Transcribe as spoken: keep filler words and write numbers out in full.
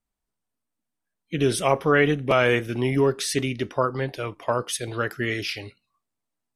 It is operated by the New York City Department of Parks and Recreation.